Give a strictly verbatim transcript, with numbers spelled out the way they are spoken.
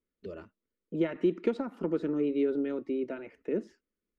τώρα. Γιατί ποιος άνθρωπος εννοεί ίδιος με ότι ήταν χτες?